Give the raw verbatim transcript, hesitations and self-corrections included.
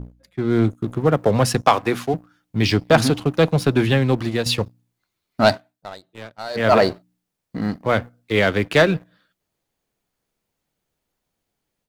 Que que que voilà, pour moi, c'est par défaut, mais je perds ce Mmh truc-là quand ça devient une obligation. Ouais, pareil. Et a Ah et et avec pareil. Mmh. ouais, et avec elle